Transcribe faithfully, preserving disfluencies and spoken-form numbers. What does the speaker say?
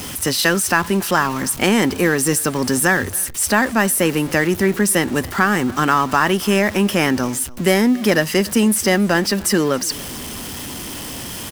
to show-stopping flowers and irresistible desserts. Start by saving thirty-three percent with Prime on all body care and candles. Then get a fifteen stem bunch of tulips